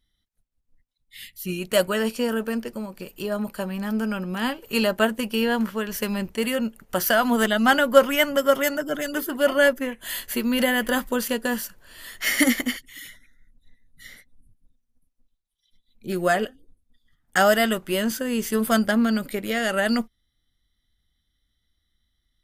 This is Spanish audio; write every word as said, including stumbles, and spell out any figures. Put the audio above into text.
Sí, ¿te acuerdas que de repente como que íbamos caminando normal y la parte que íbamos por el cementerio pasábamos de la mano corriendo, corriendo, corriendo súper rápido, sin mirar atrás por si acaso? Igual, ahora lo pienso y si un fantasma nos quería agarrar, nos